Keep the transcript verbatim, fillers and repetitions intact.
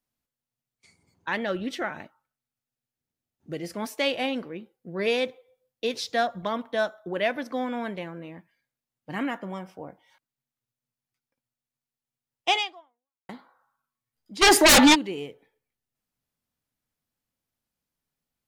I know you tried. But it's going to stay angry, red, itched up, bumped up, whatever's going on down there. But I'm not the one for it. It ain't going to just like you did.